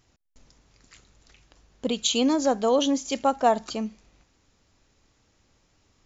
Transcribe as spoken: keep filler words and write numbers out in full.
причина задолженности по карте